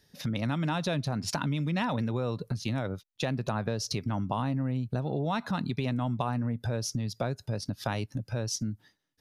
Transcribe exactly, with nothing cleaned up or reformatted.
for me. And I mean, I don't understand. I mean, we now in the world, as you know, of gender diversity, of non-binary level, well, why can't you be a non-binary person who's both a person of faith and a person